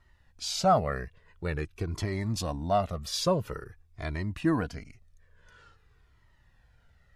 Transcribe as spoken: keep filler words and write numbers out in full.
sour when it contains a lot of sulfur and impurity.